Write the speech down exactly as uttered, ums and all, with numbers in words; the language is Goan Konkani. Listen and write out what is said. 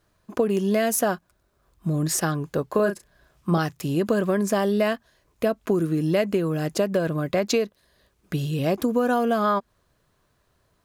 पडिल्लें आसा म्हूण सांगतकच मातये भरवण जाल्ल्या त्या पुर्विल्ल्या देवळाच्या दरवट्याचेर भियेत उबो रावलों हांव.